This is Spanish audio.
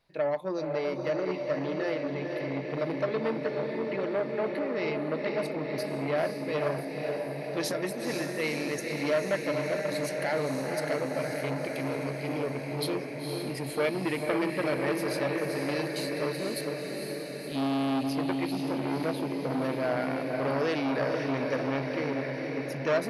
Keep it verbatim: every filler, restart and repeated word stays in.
Trabajo donde ya no dictamina el de que, pues, lamentablemente, digo, no no que no tengas como que estudiar, pero, pues, a veces el el estudiar una carrera, pues, es caro, ¿no? Es caro para gente que no no tiene los recursos y se fueron directamente a las redes sociales a hacer videos chistosos. Y siento que eso es como una super mega pro del del Internet que si te vas